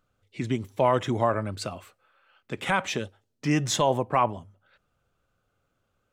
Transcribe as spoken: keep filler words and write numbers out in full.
He's being far too hard on himself. The CAPTCHA did solve a problem.